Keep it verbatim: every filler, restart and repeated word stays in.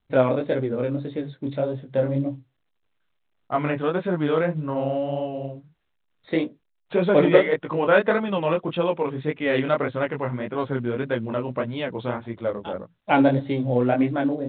Trabajo de servidores, no sé si has escuchado ese término. Administrador de servidores no... Sí. Sí, o sea, sí, ejemplo, como tal el término no lo he escuchado, pero sí sé que hay una persona que pues administra los servidores de alguna compañía, cosas así, claro, claro. Ándale, sí, o la misma nube.